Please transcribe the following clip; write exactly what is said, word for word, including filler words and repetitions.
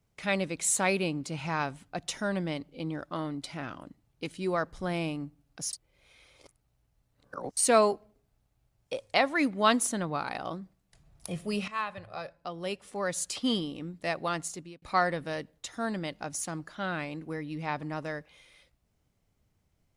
kind of exciting to have a tournament in your own town if you are playing a so every once in a while, if we have an, a, a Lake Forest team that wants to be a part of a tournament of some kind where you have another